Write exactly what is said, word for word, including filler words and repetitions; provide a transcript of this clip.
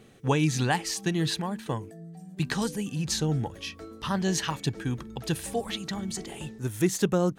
weighs less than your smartphone. Because they eat so much, pandas have to poop up to forty times a day. The Vistabel